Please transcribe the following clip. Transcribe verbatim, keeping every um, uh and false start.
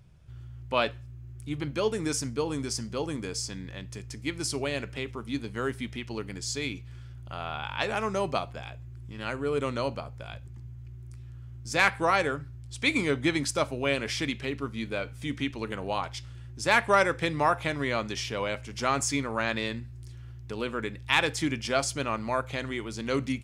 But you've been building this and building this and building this, and, and to, to give this away on a pay-per-view that very few people are going to see, uh, I, I don't know about that. You know, I really don't know about that. Zack Ryder, speaking of giving stuff away on a shitty pay-per-view that few people are going to watch, Zack Ryder pinned Mark Henry on this show after John Cena ran in, delivered an attitude adjustment on Mark Henry. It was a no D